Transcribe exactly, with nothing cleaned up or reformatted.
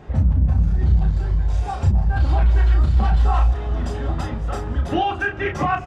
Wo sind die Pass?